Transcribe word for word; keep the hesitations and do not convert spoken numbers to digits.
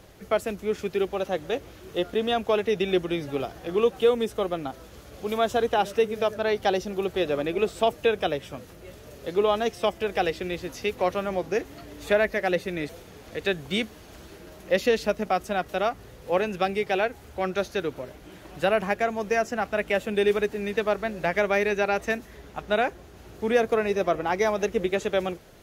Percent pure সুতির উপরে থাকবে এই প্রিমিয়াম কোয়ালিটি দিল্লি বুটিক্সগুলো, এগুলো কেউ মিস করবেন না। পূর্ণিমা শাড়িতে আসলেই কিন্তু আপনারা এই কালেকশনগুলো পেয়ে যাবেন। এগুলো সফটের কালেকশন, এগুলো অনেক সফটের কালেকশন নিয়ে এসেছি, কটনের মধ্যে সেরা একটা কালেকশন নিয়ে এসেছি। এটা ডিপ এসের সাথে পাচ্ছেন আপনারা অরেঞ্জ বাঙ্গি কালার কন্ট্রাস্টের উপরে। যারা ঢাকার মধ্যে আছেন আপনারা ক্যাশ অন ডেলিভারিতে নিতে পারবেন, ঢাকার বাইরে যারা আছেন আপনারা কুরিয়ার করে নিতে পারবেন। আগে আমাদেরকে বিকাশে পেমেন্ট